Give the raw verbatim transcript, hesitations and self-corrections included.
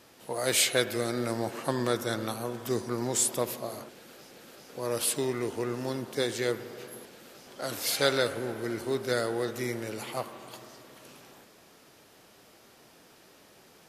وأشهد أن محمدًا عبده المصطفى ورسوله المنتجب أرسله بالهدى ودين الحق